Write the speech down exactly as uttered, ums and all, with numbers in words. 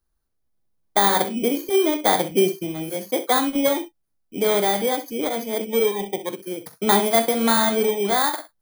tardísimo, tardísimo. Y ese cambio de horario así debe ser brujo, porque imagínate madrugar